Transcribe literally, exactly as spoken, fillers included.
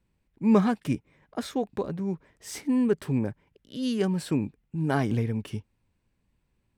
ꯃꯍꯥꯛꯀꯤ ꯑꯁꯣꯛꯄ ꯑꯗꯨ ꯁꯤꯟꯕ ꯊꯨꯡꯅ ꯏ ꯑꯃꯁꯨꯡ ꯅꯥꯏ ꯂꯩꯔꯝꯈꯤ꯫